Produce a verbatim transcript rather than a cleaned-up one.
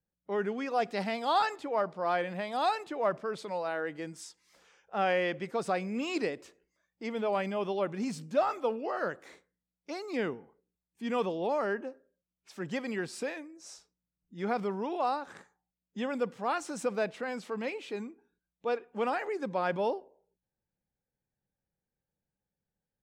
Or do we like to hang on to our pride and hang on to our personal arrogance uh, because I need it, even though I know the Lord? But He's done the work in you. If you know the Lord, He's forgiven your sins. You have the Ruach. You're in the process of that transformation. But when I read the Bible,